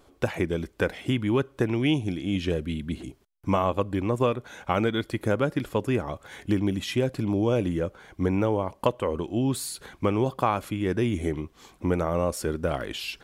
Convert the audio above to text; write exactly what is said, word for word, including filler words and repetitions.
متحدة للترحيب والتنويه الإيجابي به، مع غض النظر عن الارتكابات الفظيعة للميليشيات الموالية من نوع قطع رؤوس من وقع في يديهم من عناصر داعش.